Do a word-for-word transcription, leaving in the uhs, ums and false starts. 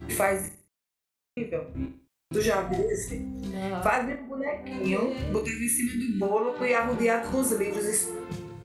faz incrível. Tu já viu esse? Não. Fazia um bonequinho, botava em cima do bolo e arrodeado com os livros.